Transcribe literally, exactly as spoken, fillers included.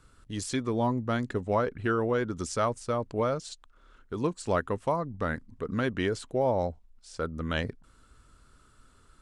You see the long bank of white here away to the south-southwest? It looks like a fog bank, but maybe a squall, said the mate.